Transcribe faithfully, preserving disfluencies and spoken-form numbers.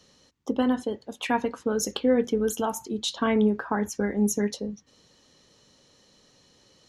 The benefit of traffic flow security was lost each time new cards were inserted.